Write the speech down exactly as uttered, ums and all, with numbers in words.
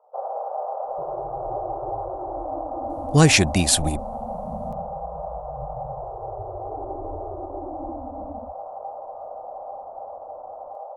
Why should these weep?